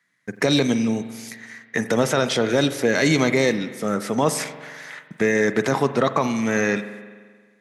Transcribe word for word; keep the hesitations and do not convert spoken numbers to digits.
نتكلم انه انت مثلا شغال في اي مجال ف- في مصر، ب- بتاخد رقم